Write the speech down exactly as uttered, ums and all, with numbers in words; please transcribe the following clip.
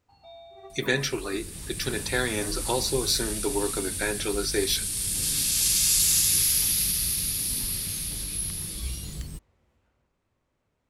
Eventually, the Trinitarians also assumed the work of evangelization.